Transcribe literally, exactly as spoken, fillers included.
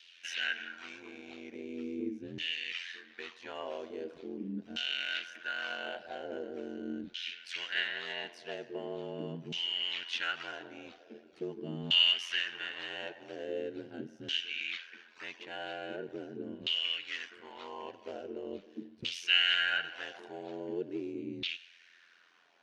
سرریزش به جای خون از دهن، تو عطر با چمنی، تو قاسم ابن الحسنی، به کربلای کربلا تو سرد خونی.